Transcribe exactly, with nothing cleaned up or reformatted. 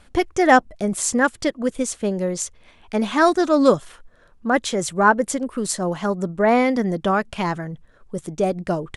picked it up and snuffed it with his fingers, and held it aloof, much as Robinson Crusoe held the brand in the dark cavern with the dead goat.